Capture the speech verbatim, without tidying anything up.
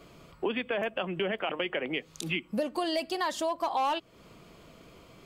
उसी तहत हम जो है कार्रवाई करेंगे। जी बिल्कुल, लेकिन अशोक ऑल